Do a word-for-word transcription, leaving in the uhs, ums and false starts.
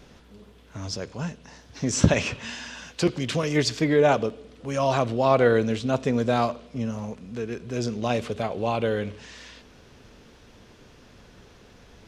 And I was like, what? He's like, took me twenty years to figure it out, but we all have water, and there's nothing without, you know, that it isn't life without water. And